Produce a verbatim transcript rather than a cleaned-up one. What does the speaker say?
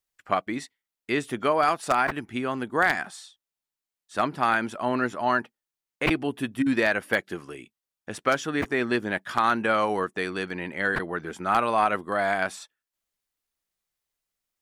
puppies is to go outside and pee on the grass. Sometimes owners aren't able to do that effectively, especially if they live in a condo or if they live in an area where there's not a lot of grass.